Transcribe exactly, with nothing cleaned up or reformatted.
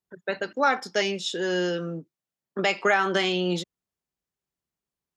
espetacular. Tu tens hum, background em